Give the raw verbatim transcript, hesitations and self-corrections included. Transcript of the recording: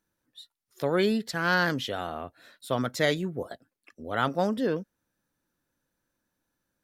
Three times, y'all. So I'm going to tell you what. What I'm going to do.